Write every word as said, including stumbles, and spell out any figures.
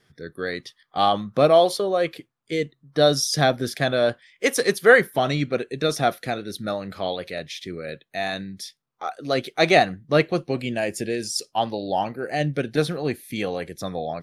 They're great. Um, but also like it does have this kind of it's it's very funny, but it does have kind of this melancholic edge to it. And uh, like again, like with Boogie Nights, it is on the longer end, but it doesn't really feel like it's on the long